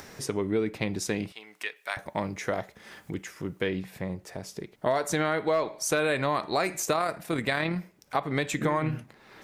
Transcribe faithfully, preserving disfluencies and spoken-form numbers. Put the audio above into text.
So we're really keen to see him get back on track, which would be fantastic. All right, Simo. Well, Saturday night, late start for the game up at Metricon. Mm.